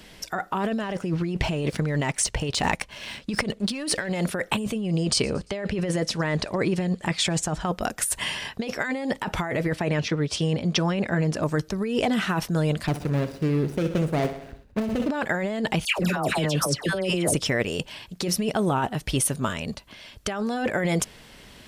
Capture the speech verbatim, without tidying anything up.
are automatically repaid from your next paycheck. You can use Earnin for anything you need to, therapy visits, rent, or even extra self-help books. Make Earnin a part of your financial routine and join Earnin's over three and a half million customers who say things like, when I think about Earnin, I think about financial stability and security. It gives me a lot of peace of mind. Download Earnin